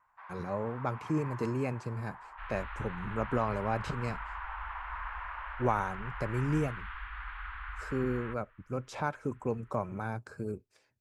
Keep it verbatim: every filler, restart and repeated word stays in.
อ่าแล้วบางที่มันจะเลี่ยนใช่ไหมครับแต่ผมรับรองเลยว่าที่เนี่ยหวานแต่ไม่เลี่ยนคือแบบรสชาติคือกลมกล่อมมากคือ